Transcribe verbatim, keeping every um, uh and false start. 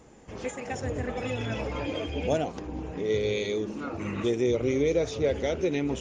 ¿Qué es el caso de este recorrido nuevo? Bueno, eh, desde Rivera hacia acá tenemos